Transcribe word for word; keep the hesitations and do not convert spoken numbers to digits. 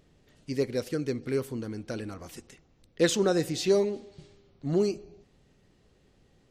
y de creación de empleo fundamental en Albacete. Es una decisión muy